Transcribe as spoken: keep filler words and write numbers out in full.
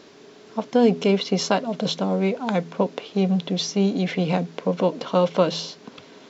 after he gave his side of the story I probed him to see if he had provoked her first